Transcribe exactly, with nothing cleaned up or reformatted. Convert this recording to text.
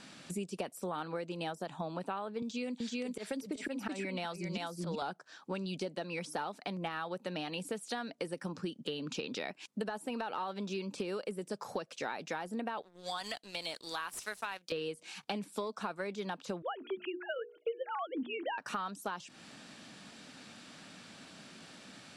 Easy to get salon-worthy nails at home with Olive and June. June, the difference between how your nails your nails used to look when you did them yourself and now with the Mani system is a complete game changer. The best thing about Olive and June too is it's a quick dry. Dries in about one minute, lasts for five days, and full coverage in up to one to two coats. Visit olive and june dot com slash